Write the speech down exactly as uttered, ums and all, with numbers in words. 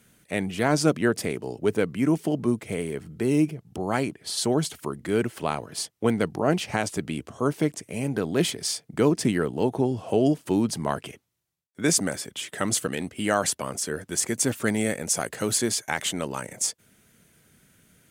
and jazz up your table with a beautiful bouquet of big, bright, sourced-for-good flowers. When the brunch has to be perfect and delicious, go to your local Whole Foods Market. This message comes from N P R sponsor, the Schizophrenia and Psychosis Action Alliance.